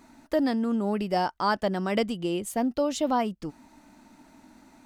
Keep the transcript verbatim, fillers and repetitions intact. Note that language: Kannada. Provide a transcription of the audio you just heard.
ಆತನನ್ನು ನೋಡಿದ ಆತನ ಮಡದಿಗೆ ಸಂತೋಷವಾಯಿತು.